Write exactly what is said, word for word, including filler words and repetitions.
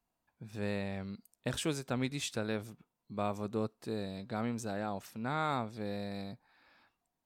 ואיכשהו זה תמיד השתלב בעבודות, גם אם זה היה אופנה,